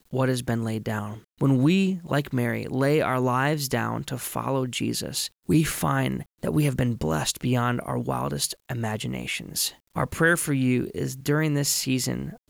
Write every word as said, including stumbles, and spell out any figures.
what has been laid down. When we, like Mary, lay our lives down to follow Jesus, we find that we have been blessed beyond our wildest imaginations. Our prayer for you is during this season